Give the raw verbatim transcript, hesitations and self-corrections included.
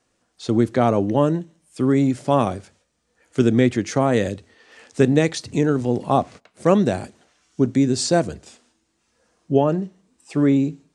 So we've got a one, three, five for the major triad. The next interval up from that would be the seventh. One, three,